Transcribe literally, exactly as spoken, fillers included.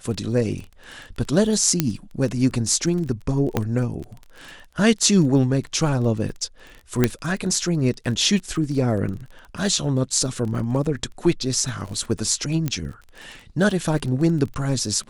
for delay, but let us see whether you can string the bow or no. I too will make trial of it, for if I can string it and shoot through the iron, I shall not suffer my mother to quit this house with a stranger, not if I can win the prizes